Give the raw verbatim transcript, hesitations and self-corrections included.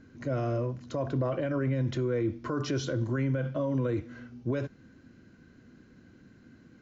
uh, talked about entering into a purchase agreement only with